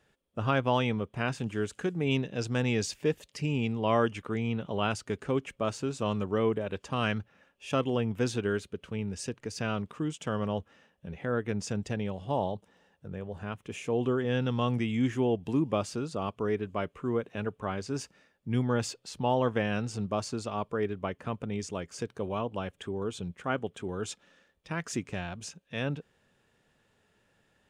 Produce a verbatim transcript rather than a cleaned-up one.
The high volume of passengers could mean as many as fifteen large green Alaska coach buses on the road at a time, shuttling visitors between the Sitka Sound Cruise Terminal and Harrigan Centennial Hall, and they will have to shoulder in among the usual blue buses operated by Pruitt Enterprises, numerous smaller vans and buses operated by companies like Sitka Wildlife Tours and Tribal Tours, taxicabs, and